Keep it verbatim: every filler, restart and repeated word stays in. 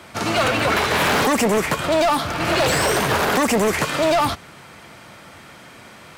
민규야, 민규. 블로킹, 블로킹. 민규야, 민규. 블로킹, 블로킹. 민규야.